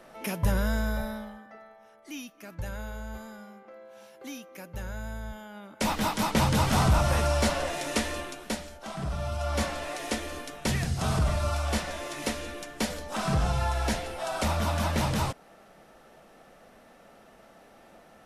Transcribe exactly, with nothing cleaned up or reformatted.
Kadam, li kadam, li kadam.